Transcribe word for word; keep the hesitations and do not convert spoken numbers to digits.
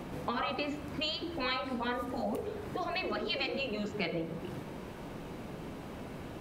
और it is three point one four, तो हमें वही वैल्यू यूज करनी होगी।